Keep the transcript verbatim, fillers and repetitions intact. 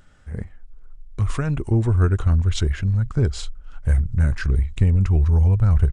A friend overheard a conversation like this, and naturally came and told her all about it.